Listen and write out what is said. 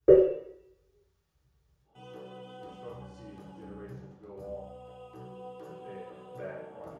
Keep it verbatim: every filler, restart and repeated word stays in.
Start to see generations go on with that, that